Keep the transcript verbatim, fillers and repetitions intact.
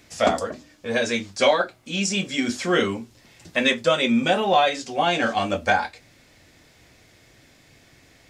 fabric. It has a dark, easy view through, and they've done a metallized liner on the back.